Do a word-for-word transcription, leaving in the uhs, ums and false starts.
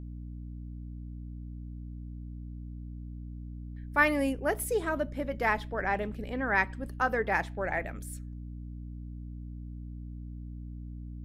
Finally, let's see how the Pivot Dashboard item can interact with other dashboard items.